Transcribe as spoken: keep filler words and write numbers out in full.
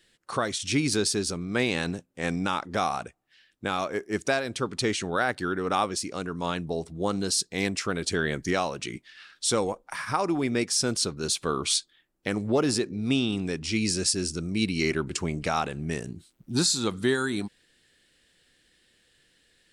Christ Jesus is a man and not God. Now, if that interpretation were accurate, it would obviously undermine both oneness and Trinitarian theology. So how do we make sense of this verse? And what does it mean that Jesus is the mediator between God and men? This is a very